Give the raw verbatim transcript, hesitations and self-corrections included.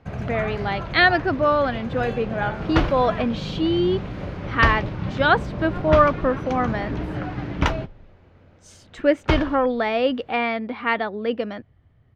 very like amicable and enjoy being around people, and she had just before a performance twisted her leg and had a ligament